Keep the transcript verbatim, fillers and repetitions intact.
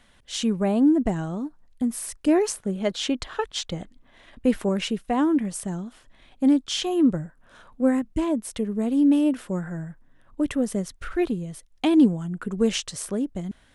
She rang the bell, and scarcely had she touched it before she found herself in a chamber where a bed stood ready made for her, which was as pretty as anyone could wish to sleep in.